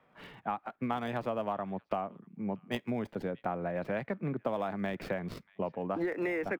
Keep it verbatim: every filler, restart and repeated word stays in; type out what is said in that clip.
Ja mä en ole ihan sata varma, mutta, mutta muistaisin, että tälleen. Ja se ehkä niin kuin, tavallaan ihan make sense lopulta. Ja, niin, se,